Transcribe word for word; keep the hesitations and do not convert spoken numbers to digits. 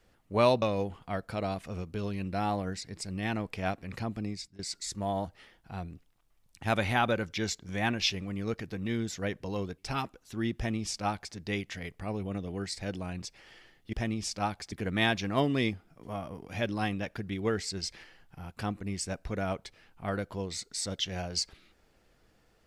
well below our cutoff of a billion dollars. It's a nano cap, and companies this small um, have a habit of just vanishing. When you look at the news right below the top three penny stocks to day trade, probably one of the worst headlines you penny stocks you could imagine. Only uh, headline that could be worse is uh, companies that put out articles such as